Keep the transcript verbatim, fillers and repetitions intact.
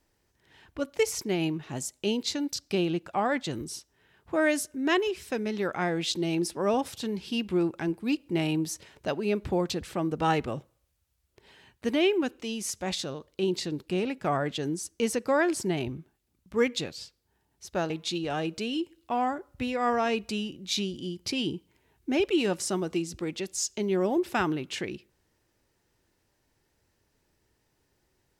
But this name has ancient Gaelic origins, whereas many familiar Irish names were often Hebrew and Greek names that we imported from the Bible. The name with these special ancient Gaelic origins is a girl's name, Bridget, spelled G I D or B R I D G E T. Maybe you have some of these Bridgets in your own family tree.